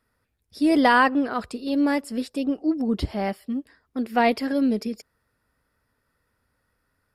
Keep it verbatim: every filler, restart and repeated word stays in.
Hier lagen auch die ehemals wichtigen U-Boot-Häfen und weitere Militärzentren.